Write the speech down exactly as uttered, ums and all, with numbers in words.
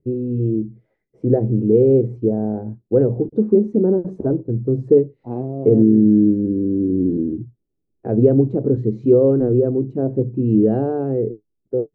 si, si las iglesias. Bueno, justo fui en Semana Santa, entonces Ah, el, había mucha procesión, había mucha festividad. eh,